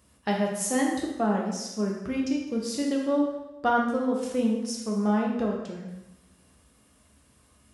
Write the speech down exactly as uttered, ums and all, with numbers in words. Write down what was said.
I had sent to Paris for a pretty considerable bundle of things for my daughter.